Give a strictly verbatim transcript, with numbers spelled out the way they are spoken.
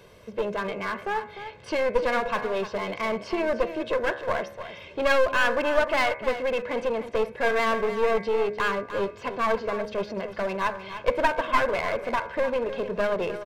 is being done at NASA to the general population and to the future workforce. You know, uh, when you look at the three D printing in space program, the zero G uh, technology demonstration that's going up, it's about the hardware. It's about proving the capabilities.